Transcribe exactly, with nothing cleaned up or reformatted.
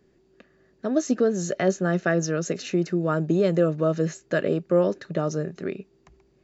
Number Sequence is S nine five zero six three two one B and date of birth is third April two thousand and three